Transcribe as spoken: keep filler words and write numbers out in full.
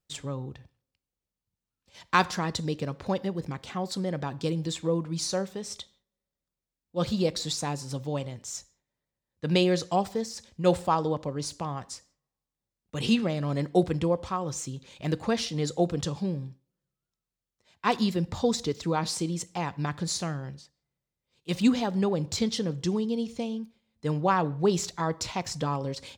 this road. I've tried to make an appointment with my councilman about getting this road resurfaced. Well, he exercises avoidance. The mayor's office, no follow-up or response. But he ran on an open-door policy, and the question is open to whom? I even posted through our city's app my concerns. If you have no intention of doing anything, then why waste our tax dollars